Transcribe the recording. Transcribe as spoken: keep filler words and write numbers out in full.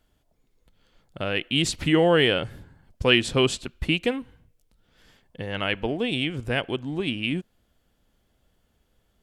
Uh, East Peoria plays host to Pekin, and I believe that would leave